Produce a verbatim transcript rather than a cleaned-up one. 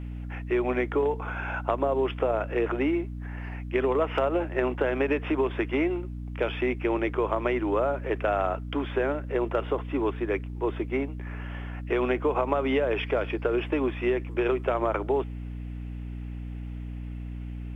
eguneko hamabosta erdi, gero Lazal, eunta emeretzi bozekin, Kasik euneko hamairua, eta Tuzen, eunta sortzi bozekin, euneko hamabia eskaz, eta beste guziek berroita hamar boz